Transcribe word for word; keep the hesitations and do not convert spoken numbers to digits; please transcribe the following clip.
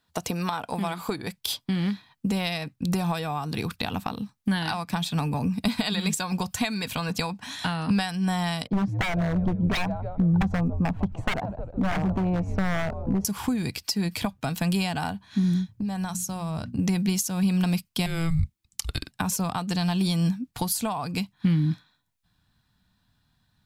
åtta timmar och vara mm. sjuk. Mm. Det, det har jag aldrig gjort i alla fall. Nej. Ja, kanske någon gång. Eller liksom gått hem ifrån ett jobb. Ja. Men eh, just det med att gigga, alltså man fixar det. Ja, alltså det, är så, det är så sjukt hur kroppen fungerar. Mm. Men alltså det blir så himla mycket alltså adrenalinpåslag. Mm.